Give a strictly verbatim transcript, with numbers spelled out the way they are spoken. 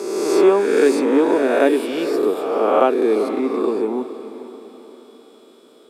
recibió comentarios mixtos por parte de los críticos del mundo.